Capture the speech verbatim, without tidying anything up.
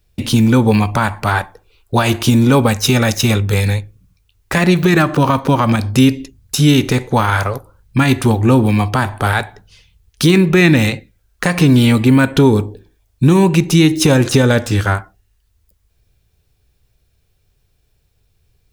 i kin lobo mapatpat wa i kin lobo acel acel bene. Kadi bedo apoka apoka madit tye i tekwaro ma itwok lobo mapatpat, gin bene ka king'iyogi matut nongo gitye cal cal atika.